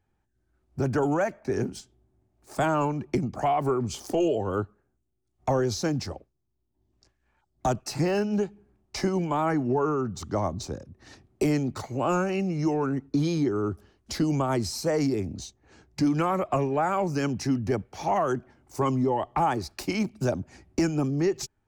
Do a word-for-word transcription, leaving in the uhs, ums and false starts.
The directives found in Proverbs four are essential. Attend to my words, God said. Incline your ear to my sayings. Do not allow them to depart from your eyes. Keep them in the midst